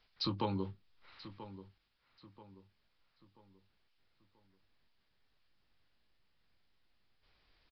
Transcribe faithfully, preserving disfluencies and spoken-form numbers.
Supongo, supongo, supongo, supongo, supongo.